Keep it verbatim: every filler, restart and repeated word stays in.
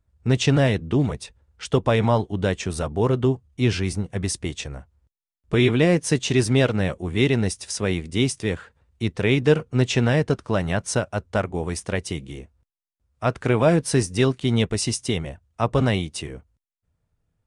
начинает думать, что поймал удачу за бороду и жизнь обеспечена. Появляется чрезмерная уверенность в своих действиях, и трейдер начинает отклоняться от торговой стратегии. Открываются сделки не по системе, а по наитию.